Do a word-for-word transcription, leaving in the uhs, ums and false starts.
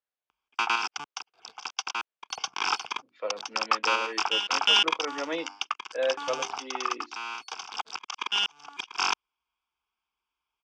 Fala pra minha mãe dela aí, tá procurando minha mãe, é, fala que